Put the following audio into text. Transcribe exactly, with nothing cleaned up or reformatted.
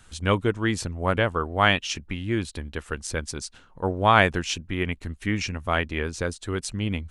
There's no good reason whatever why it should be used in different senses, or why there should be any confusion of ideas as to its meaning.